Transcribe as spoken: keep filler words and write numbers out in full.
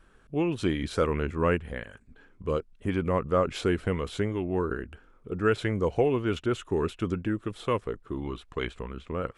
Wolsey sat on his right hand, but he did not vouchsafe him a single word, addressing the whole of his discourse to the Duke of Suffolk, who was placed on his left.